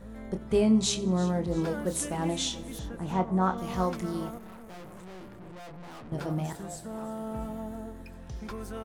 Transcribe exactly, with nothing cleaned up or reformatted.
But then she murmured in liquid Spanish, I had not beheld thee of a man.